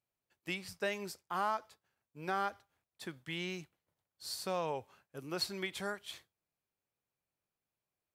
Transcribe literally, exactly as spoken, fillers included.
These things ought not to be so. And listen to me, church.